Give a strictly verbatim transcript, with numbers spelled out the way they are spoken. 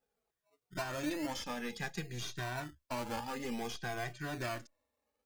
برای مشارکت بیشتر، آواهای مشترک را در